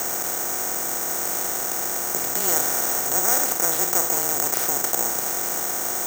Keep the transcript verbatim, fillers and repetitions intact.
Сбер, давай расскажи какую-нибудь шутку.